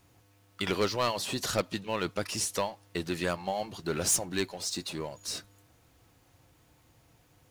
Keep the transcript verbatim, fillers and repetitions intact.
Il rejoint ensuite rapidement le Pakistan et devient membre de l'Assemblée constituante.